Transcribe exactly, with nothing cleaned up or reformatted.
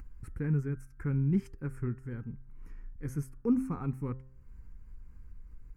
Pläne setzt, können nicht erfüllt werden. Es ist unverantwortlich,